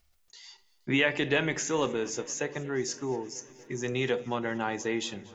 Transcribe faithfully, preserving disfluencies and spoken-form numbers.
The academic syllabus of secondary schools is in need of modernization.